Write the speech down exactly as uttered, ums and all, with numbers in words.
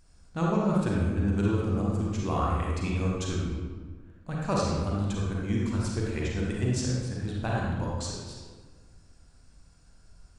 Now one afternoon in the middle of the month of July eighteen oh two, my cousin undertook a new classification of the insects in his band boxes.